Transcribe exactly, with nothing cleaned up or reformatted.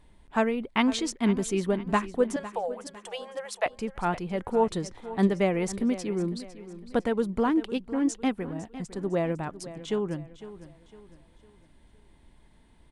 Hurried, anxious embassies went backwards and forwards between the respective party headquarters and the various committee rooms, but there was blank ignorance everywhere as to the whereabouts of the children.